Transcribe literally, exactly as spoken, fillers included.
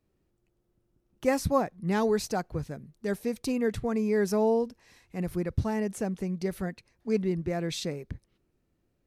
Guess what? Now we're stuck with them. They're fifteen or twenty years old, and if we'd have planted something different, we'd be in better shape.